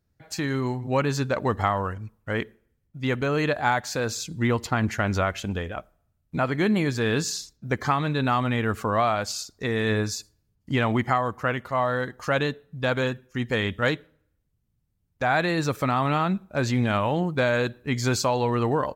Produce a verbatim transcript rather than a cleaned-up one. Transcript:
To what is it that we're powering, right? The ability to access real-time transaction data. Now, the good news is the common denominator for us is, you know, we power credit card, credit, debit, prepaid, right? That is a phenomenon, as you know, that exists all over the world.